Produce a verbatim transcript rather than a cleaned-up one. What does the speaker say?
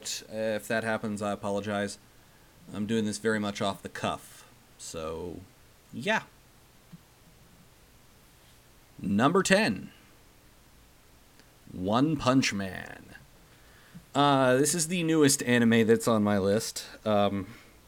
If that happens, I apologize. I'm doing this very much off the cuff. So, yeah. Number ten. One Punch Man. Uh, this is the newest anime that's on my list. Um,